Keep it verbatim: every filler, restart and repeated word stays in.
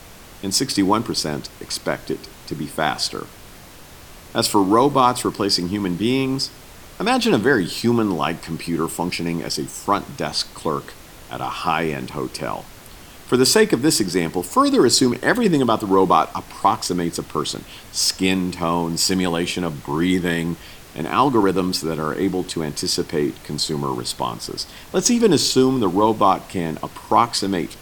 and sixty-one percent expect it to be faster. As for robots replacing human beings, imagine a very human-like computer functioning as a front desk clerk at a high-end hotel. For the sake of this example, further assume everything about the robot approximates a person. Skin tone, simulation of breathing, and algorithms that are able to anticipate consumer responses. Let's even assume the robot can approximate